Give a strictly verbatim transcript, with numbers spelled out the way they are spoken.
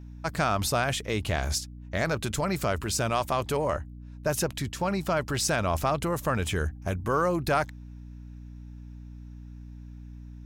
dot com slash ACAST and up to twenty-five percent off outdoor. That's up to twenty-five percent off outdoor furniture at burrow dot com.